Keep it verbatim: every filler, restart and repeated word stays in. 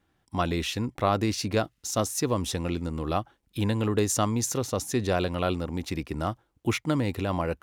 Malaysian പ്രാദേശിക സസ്യവംശങ്ങളിൽ നിന്നുള്ള ഇനങ്ങളുടെ സമ്മിശ്ര സസ്യജാലങ്ങളാൽ നിർമ്മിച്ചിരിക്കുന്ന ഉഷ്ണമേഖലാ മഴക്കാല